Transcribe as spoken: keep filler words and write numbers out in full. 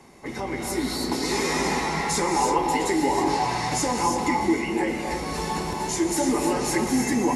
維他命 C， 上校粒子精華，雙效激活連氣，全新能量醒膚精華。